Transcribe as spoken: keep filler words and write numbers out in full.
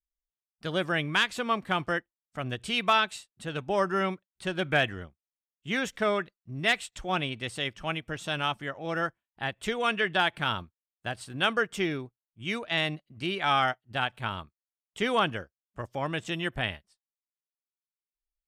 delivering maximum comfort from the tee box to the boardroom to the bedroom. Use code next twenty to save twenty percent off your order at two under dot com. That's the number two, U N D R dot com. two under, performance in your pants.